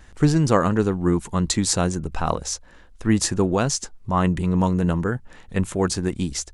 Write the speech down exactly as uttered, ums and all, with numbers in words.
Prisons are under the roof on two sides of the palace, three to the west, mine being among the number, and four to the east.